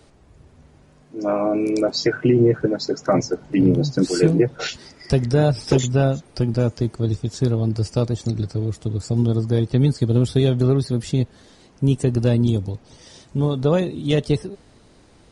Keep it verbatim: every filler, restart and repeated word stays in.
На, на всех линиях и на всех станциях. Линии у нас тем более две. Тогда, тогда, тогда ты квалифицирован достаточно для того, чтобы со мной разговаривать о Минске, потому что я в Беларуси вообще никогда не был. Но давай я тебе